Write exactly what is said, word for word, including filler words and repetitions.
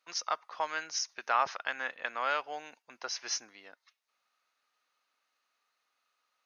Abkommens bedarf eine Erneuerung, und das wissen wir.